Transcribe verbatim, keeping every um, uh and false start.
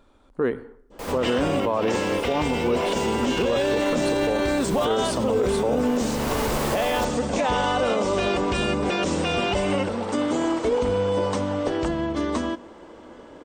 three. Whether in the body, the form of which is an intellectual principle, there is some other soul. Hey, I forgot